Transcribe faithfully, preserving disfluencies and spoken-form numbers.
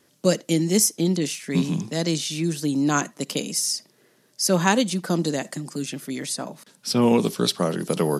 But in this industry, mm-hmm. that is usually not the case. So how did you come to that conclusion for yourself? So the first project that I worked